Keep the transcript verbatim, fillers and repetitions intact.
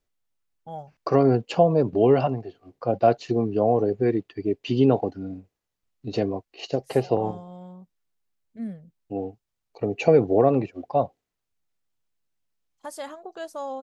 어. 그러면 처음에 뭘 하는 게 좋을까? 나 지금 영어 레벨이 되게 비기너거든. 이제 막 시작해서, 어, 음. 뭐, 그러면 처음에 뭘 하는 게 좋을까? 사실 한국에서